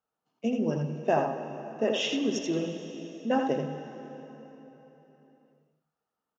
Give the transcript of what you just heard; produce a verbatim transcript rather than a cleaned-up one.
England felt that she was doing nothing.